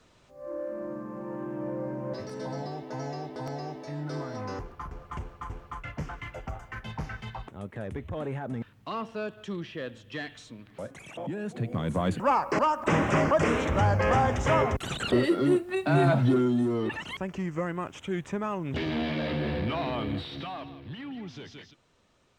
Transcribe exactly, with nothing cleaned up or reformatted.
It's all, all, all in the mind. Okay, big party happening. Arthur Two Sheds Jackson. What? Yes, take my advice. Rock, rock, right, right, so. uh, Thank you very much to Tim Allen. Non-stop music.